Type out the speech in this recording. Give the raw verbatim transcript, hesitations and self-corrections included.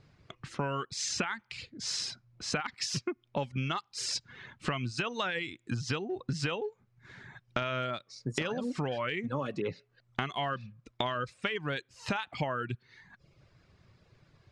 for sacks sacks of nuts from Zille Zil Zil uh Ilfroy. No idea. And our our favorite Fat Hard